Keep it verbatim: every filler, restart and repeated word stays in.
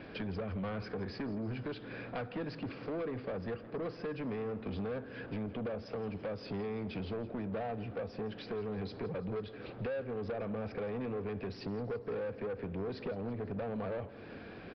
utilizar máscaras cirúrgicas, aqueles que forem fazer procedimentos, né, de intubação de pacientes ou cuidados de pacientes que estejam em respiradores, devem usar a máscara N noventa e cinco, a P F F dois, que é a única que dá uma maior